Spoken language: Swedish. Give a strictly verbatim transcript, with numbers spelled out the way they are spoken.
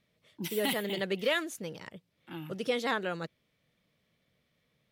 För jag känner mina begränsningar. Mm. Och det kanske handlar om att